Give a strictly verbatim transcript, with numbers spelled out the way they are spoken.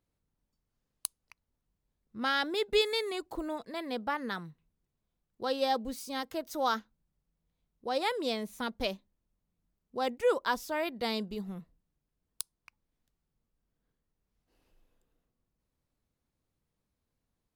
Maame bi ne ne kunu ne ne ba nam. Wɔyɛ abusua ketewa. Wɔyɛ mmeɛnsa pɛ. Wɔaduru asɔredan bi ho.